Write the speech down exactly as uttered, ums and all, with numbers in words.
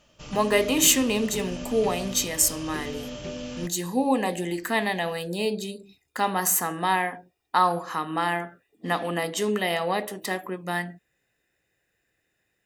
Mogadishu ni mji mkuu wa nchi ya Somalia. Mji huu unajulikana na wenyeji kama Samar au Hamar na una jumla ya watu takriban